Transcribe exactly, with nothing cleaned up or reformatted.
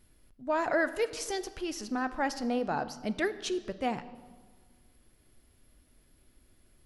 Why, er, fifty cents a piece is my price to nabobs, and dirt cheap at that.